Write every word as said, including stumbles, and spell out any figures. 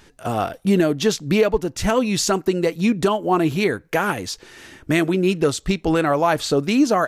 uh, you know, just be able to tell you something that you don't want to hear. Guys, man, we need those people in our life. So these are